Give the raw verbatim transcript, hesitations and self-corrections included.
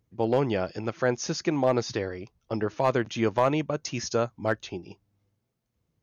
Bologna in the Franciscan monastery under Father Giovanni Battista Martini.